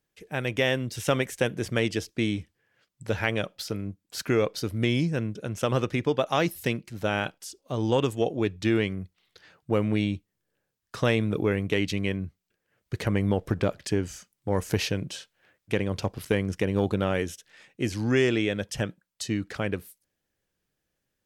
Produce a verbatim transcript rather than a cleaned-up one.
And again, to some extent, this may just be the hang-ups and screw-ups of me and, and some other people. But I think that a lot of what we're doing when we claim that we're engaging in becoming more productive, more efficient, getting on top of things, getting organized, is really an attempt to kind of